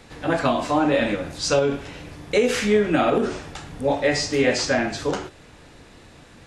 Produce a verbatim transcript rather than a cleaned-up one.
and I can't find it anywhere. So if you know what S D S stands for,